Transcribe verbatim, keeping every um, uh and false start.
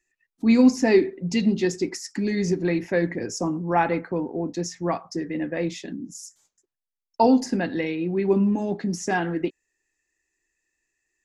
We also didn't just exclusively focus on radical or disruptive innovations. Ultimately, we were more concerned with the